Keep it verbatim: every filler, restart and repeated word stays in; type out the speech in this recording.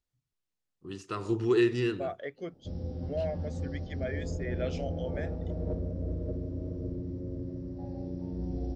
Oui, c'est un robot alien. Bah, écoute, moi, moi, celui qui m'a eu, c'est l'agent Omen.